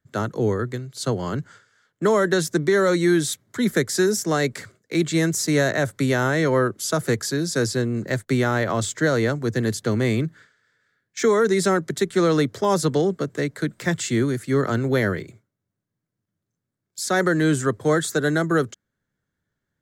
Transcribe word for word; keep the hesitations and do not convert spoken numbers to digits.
.org, and so on. Nor does the Bureau use prefixes like Agenzia F B I or suffixes, as in F B I Australia, within its domain. Sure, these aren't particularly plausible, but they could catch you if you're unwary. Cyber News reports that a number of